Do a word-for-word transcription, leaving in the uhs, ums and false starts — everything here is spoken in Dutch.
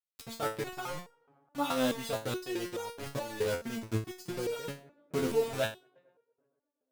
van start kunnen gaan. Maar uh, die zat uh, twee weken later van die uh, voor de volgende